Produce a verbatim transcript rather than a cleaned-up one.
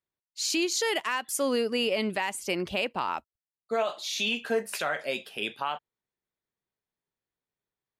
She should absolutely invest in K-pop. Girl, she could start a K-pop